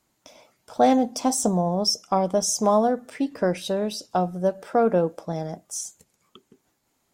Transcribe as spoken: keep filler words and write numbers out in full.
Planetesimals are the smaller precursors of the protoplanets.